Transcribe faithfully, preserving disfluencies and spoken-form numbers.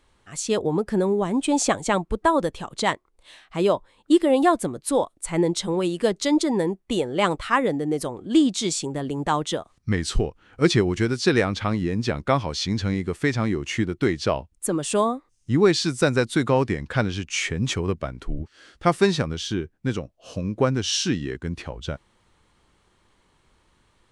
哪些我们可能完全想象不到的挑战，还有一个人要怎么做才能成为一个真正能点亮他人的那种励志型的领导者。没错，而且我觉得这两场演讲刚好形成一个非常有趣的对照。怎么说？一位是站在最高点看的是全球的版图，他分享的是那种宏观的视野跟挑战。